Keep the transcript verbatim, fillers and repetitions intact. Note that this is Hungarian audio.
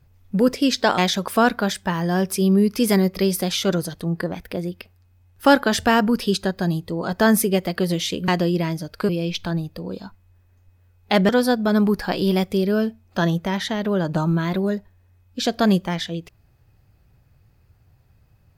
Buddhista Farkas Pállal című tizenöt részes sorozatunk következik. Farkas Pál buddhista tanító, a Tanszigete közösség Váda irányzat követője és tanítója. Ebben a sorozatban a Buddha életéről, tanításáról, a Dhammáról és a tanításait